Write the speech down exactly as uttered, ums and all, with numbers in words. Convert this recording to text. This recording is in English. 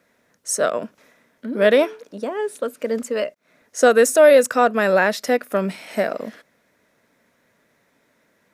So, mm-hmm. ready? Yes, let's get into it. So this story is called My Lash Tech from Hell.